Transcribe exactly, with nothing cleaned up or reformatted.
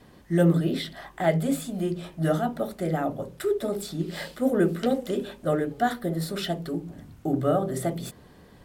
L'homme riche a décidé de rapporter l'arbre tout entier pour le planter dans le parc de son château, au bord de sa piscine.